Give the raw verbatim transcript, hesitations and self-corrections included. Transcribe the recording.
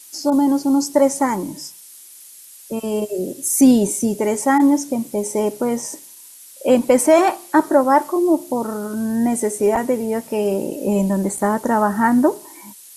más o menos unos tres años. Eh, sí, sí, tres años que empecé, pues, empecé a probar como por necesidad debido a que en donde estaba trabajando